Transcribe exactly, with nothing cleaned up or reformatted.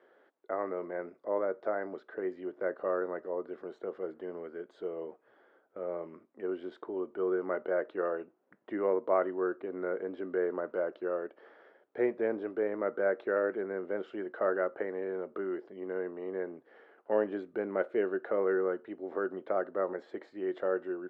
I don't know, man. All that time was crazy with that car and like all the different stuff I was doing with it. So um, it was just cool to build it in my backyard, do all the body work in the engine bay in my backyard, paint the engine bay in my backyard, and then eventually the car got painted in a booth, you know what I mean? And orange has been my favorite color. Like, people have heard me talk about my sixty-eight Charger